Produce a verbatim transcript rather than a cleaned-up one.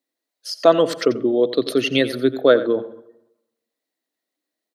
"Stanowczo było to coś niezwykłego."